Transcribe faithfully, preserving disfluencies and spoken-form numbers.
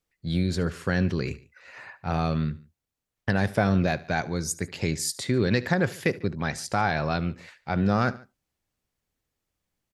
user-friendly. Um, and I found that that was the case too. And it kind of fit with my style. I'm, I'm not